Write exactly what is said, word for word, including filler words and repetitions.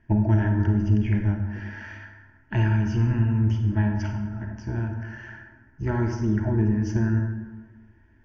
蒙过来我都已经觉得，哎呀，已经挺漫长了。这要是以后的人生，